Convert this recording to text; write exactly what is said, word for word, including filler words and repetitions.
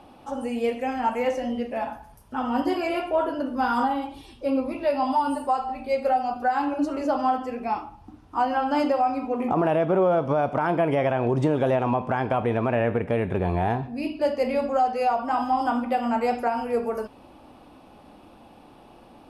அது ஏற்கனவே நிறைய செஞ்சுட்டேன். நான் மஞ்சள் கயிறே போட்டுருந்துருப்பேன். ஆனால் எங்கள் வீட்டில் எங்கள் அம்மா வந்து பார்த்துட்டு கேட்குறாங்க, ப்ராங்க்னு சொல்லி சமாளிச்சிருக்கேன். அதனால தான் இதை வாங்கி போட்டு. ஆமாம், நிறைய பேர் இப்போ ப்ராங்கான்னு கேட்குறாங்க. ஒரிஜினல் கல்யாணமா ப்ராங்க் அப்படின்ற மாதிரி நிறைய பேர் கேட்டுட்ருக்காங்க. வீட்டில் தெரியக்கூடாது அப்படின்னு அம்மாவும் நம்பிட்டாங்க. நிறையா ப்ராங்க் வீடியோ போட்டு